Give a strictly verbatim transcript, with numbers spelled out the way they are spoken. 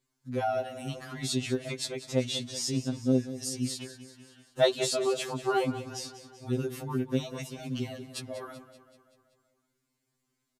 God, and it increases your expectation to see them move this Easter. Thank you so much for praying with us. We look forward to being with you again tomorrow.